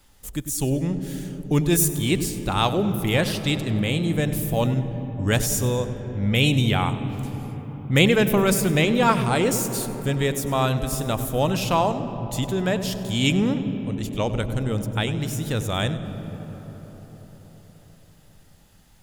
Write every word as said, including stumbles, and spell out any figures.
gezogen und es geht darum, wer steht im Main Event von WrestleMania. Main Event von WrestleMania heißt, wenn wir jetzt mal ein bisschen nach vorne schauen, ein Titelmatch gegen, und ich glaube, da können wir uns eigentlich sicher sein,